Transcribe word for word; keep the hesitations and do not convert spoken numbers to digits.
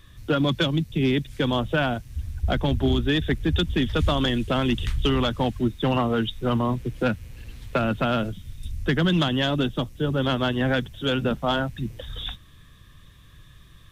ça m'a permis de créer puis de commencer à, à composer. Fait que tout s'est fait en même temps, l'écriture, la composition, l'enregistrement. Fait que ça, ça, ça, c'était comme une manière de sortir de ma manière habituelle de faire. Puis